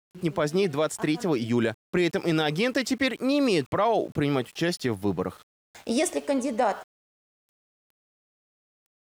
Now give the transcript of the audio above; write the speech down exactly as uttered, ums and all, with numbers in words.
не позднее двадцать третьего июля. При этом иноагенты теперь не имеют права принимать участие в выборах. Если кандидат